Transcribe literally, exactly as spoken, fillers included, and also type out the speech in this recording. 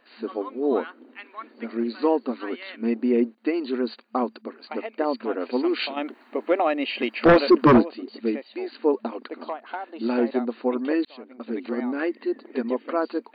civil war. The result of which may be a dangerous outburst of counter-revolution. Time, but when I initially tried possibility of a peaceful outcome lies in the formation of a united democratic